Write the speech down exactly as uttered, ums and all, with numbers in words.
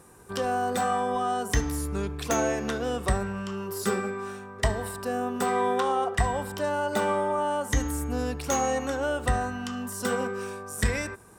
Der Lauer sitzt ne kleine Wanze auf der Mauer, auf der Lauer sitzt ne kleine Wanze. Seht